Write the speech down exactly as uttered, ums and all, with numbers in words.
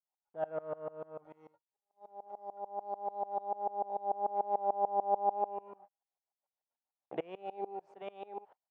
करोमि। ह्रीं श्रीं